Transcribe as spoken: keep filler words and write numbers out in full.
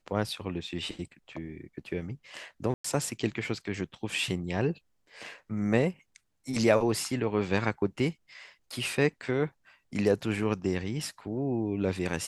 point sur le sujet que tu, que tu as mis. Donc ça, c'est quelque chose que je trouve génial, mais il y a aussi le revers à côté qui fait que il y a toujours des risques où la véracité